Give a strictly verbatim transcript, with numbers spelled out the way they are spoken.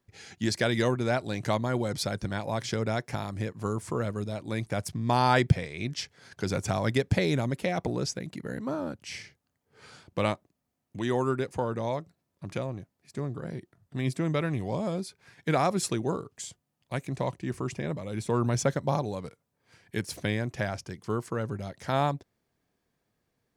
You just got to go over to that link on my website, the matlock show dot com, hit Verve Forever. That link, that's my page, because that's how I get paid. I'm a capitalist. Thank you very much. But uh, we ordered it for our dog. I'm telling you, he's doing great. I mean, he's doing better than he was. It obviously works. I can talk to you firsthand about it. I just ordered my second bottle of it. It's fantastic. verve forever dot com.